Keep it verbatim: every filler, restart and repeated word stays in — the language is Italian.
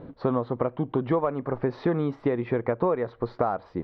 Sono soprattutto giovani professionisti e ricercatori a spostarsi.